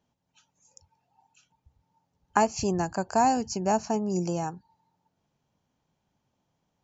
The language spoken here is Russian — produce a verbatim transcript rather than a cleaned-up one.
афина какая у тебя фамилия